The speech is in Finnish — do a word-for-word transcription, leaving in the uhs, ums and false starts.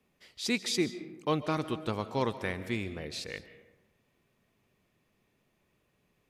Siksi on tartuttava korteen viimeiseen.